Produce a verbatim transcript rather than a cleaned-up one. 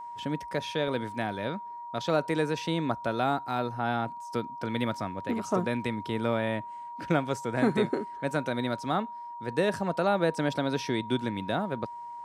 שמתקשר למבנה הלב, ועכשיו להטיל איזושהי מטלה על התלמידים עצמם, בוא תגיד סטודנטים, כאילו כולם פה סטודנטים, בעצם התלמידים עצמם, ודרך המטלה בעצם יש להם איזשהו עידוד למידה,